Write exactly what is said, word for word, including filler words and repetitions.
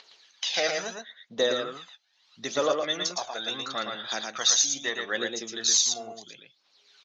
Kev Dev, development of the Lincoln had proceeded relatively smoothly.